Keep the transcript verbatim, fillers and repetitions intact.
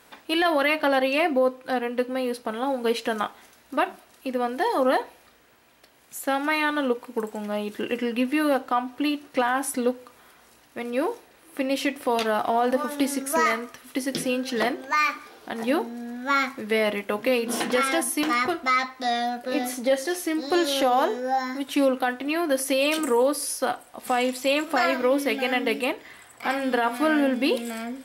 இல்ல ஒரே கலரையே both ரெண்டுக்குமே யூஸ் பண்ணலாம் உங்க இஷ்டம் தான் பட் இது வந்து ஒரு செமையான லுக் கொடுக்குங்க it will, it will give you a complete class look when you finish it for uh, all the fifty-six length fifty-six inch length and you wear it okay it's just a simple it's just a simple shawl which you will continue the same rows uh, five same five rows again and again and ruffle will be